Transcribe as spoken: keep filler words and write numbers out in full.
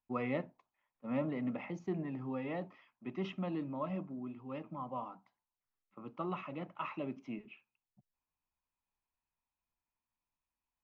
هوايات، تمام، لأن باحس إن الهوايات بتشمل المواهب والهوايات مع بعض، فبتطلّع حاجات أحلى بكتير.